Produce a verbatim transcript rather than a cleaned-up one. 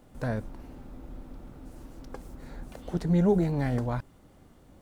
แต่กูจะมีลูกยังไงวะ